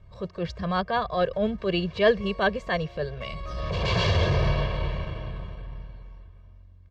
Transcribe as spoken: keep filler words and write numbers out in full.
खुदकुश धमाका और ओम पुरी जल्द ही पाकिस्तानी फिल्म में।